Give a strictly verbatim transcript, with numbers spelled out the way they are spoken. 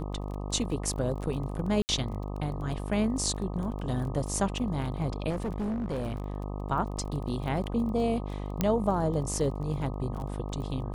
to Vicksburg for information, and my friends could not learn that such a man had ever been there. But if he had been there, no violence certainly had been offered to him.